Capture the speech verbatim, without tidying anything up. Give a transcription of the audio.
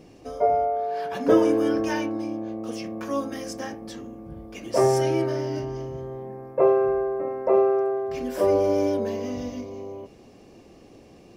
I know you will guide me, cause you promised that too. Can you see me? Can you feel me?